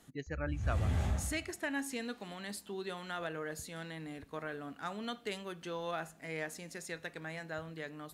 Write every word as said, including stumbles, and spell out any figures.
que se realizaba. Sé que están haciendo como un estudio, una valoración en el Corralón. Aún no tengo yo a, eh, a ciencia cierta que me hayan dado un diagnóstico